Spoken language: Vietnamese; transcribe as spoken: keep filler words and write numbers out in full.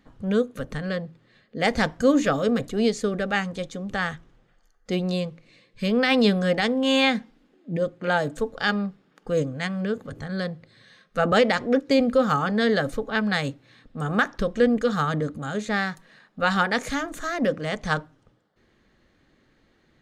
nước và Thánh Linh. Lẽ thật cứu rỗi mà Chúa Giêsu đã ban cho chúng ta. Tuy nhiên, hiện nay nhiều người đã nghe được lời phúc âm, quyền năng nước và Thánh Linh, và bởi đặt đức tin của họ nơi lời phúc âm này mà mắt thuộc linh của họ được mở ra và họ đã khám phá được lẽ thật